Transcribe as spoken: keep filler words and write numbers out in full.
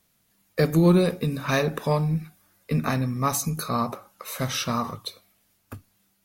Er wurde in Heilbronn in einem Massengrab verscharrt.